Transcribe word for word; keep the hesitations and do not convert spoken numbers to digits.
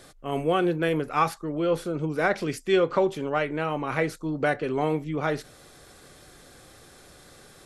Um, one, his name is Oscar Wilson, who's actually still coaching right now in my high school back at Longview High School.